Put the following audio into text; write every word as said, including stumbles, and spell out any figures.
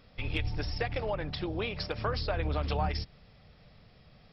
It's the second one in two weeks. The first sighting was on July sixth.